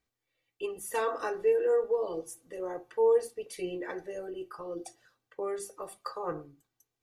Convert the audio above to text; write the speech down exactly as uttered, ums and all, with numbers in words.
In some alveolar walls there are pores between alveoli called pores of Kohn.